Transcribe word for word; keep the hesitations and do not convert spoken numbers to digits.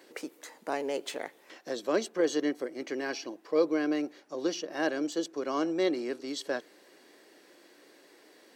piqued by nature. As Vice President for International Programming, Alicia Adams has put on many of these festivals.